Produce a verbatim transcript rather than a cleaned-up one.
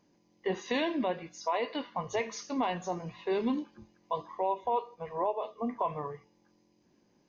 Der Film war die zweite von sechs gemeinsamen Filmen von Crawford mit Robert Montgomery.